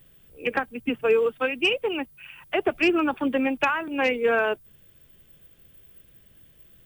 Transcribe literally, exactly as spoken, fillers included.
как вести свою, свою деятельность, это признано фундаментальной